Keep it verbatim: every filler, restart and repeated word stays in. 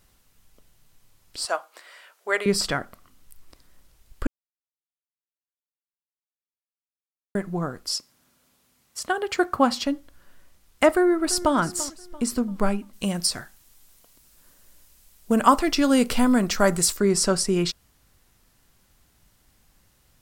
So, where do you start? Put words. It's not a trick question. Every response is the right answer. When author Julia Cameron tried this free association